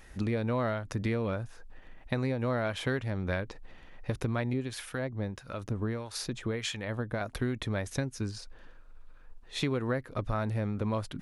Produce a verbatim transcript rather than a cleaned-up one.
Leonora to deal with, and Leonora assured him that if the minutest fragment of the real situation ever got through to my senses, she would wreak upon him the most